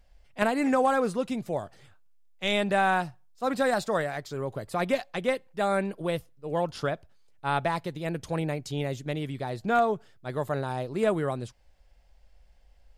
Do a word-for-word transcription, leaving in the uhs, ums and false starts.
And I didn't know what I was looking for. And uh, so let me tell you that story actually real quick. So I get I get done with the world trip uh, back at the end of twenty nineteen. As many of you guys know, my girlfriend and I, Leah, we were on this